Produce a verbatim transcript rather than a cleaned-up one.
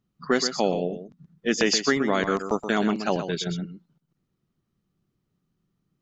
Chris Cole is a screenwriter for film and television.